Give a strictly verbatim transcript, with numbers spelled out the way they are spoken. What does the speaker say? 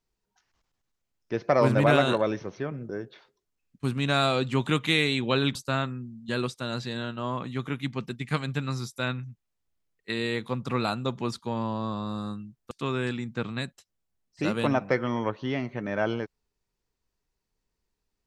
Que es para Pues donde va la mira, globalización, de hecho. pues mira, yo creo que igual están, ya lo están haciendo, ¿no? Yo creo que hipotéticamente nos están eh, controlando pues con todo del internet, Sí, con la ¿saben? tecnología en general.